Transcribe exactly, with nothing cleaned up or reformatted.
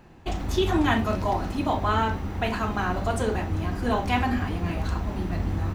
ที่ทำงานก่อนๆที่บอกว่าไปทำมาแล้วก็เจอแบบนี้คือเราแก้ปัญหายังไงอะคะพอมีแบบนี้แล้ว